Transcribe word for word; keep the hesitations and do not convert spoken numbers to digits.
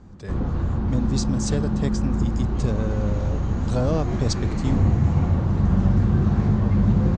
Men hvis man sætter teksten i et øh, bredere perspektiv,